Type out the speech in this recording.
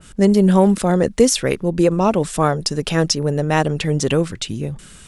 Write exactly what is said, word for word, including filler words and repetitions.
Linden Home Farm at this rate will be a model farm to the county when the madam turns it over to you.